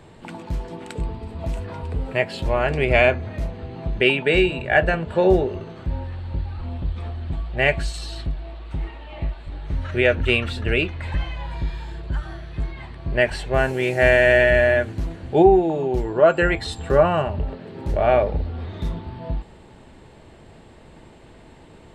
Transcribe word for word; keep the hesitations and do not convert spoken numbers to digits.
Next one, we have Baby, Adam Cole. Next, we have James Drake. Next one, we have ooh, Roderick Strong. Wow.